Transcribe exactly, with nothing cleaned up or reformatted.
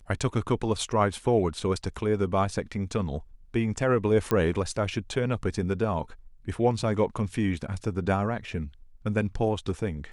I took a couple of strides forward so as to clear the bisecting tunnel, being terribly afraid lest I should turn up it in the dark, if once I got confused as to the direction, and then paused to think.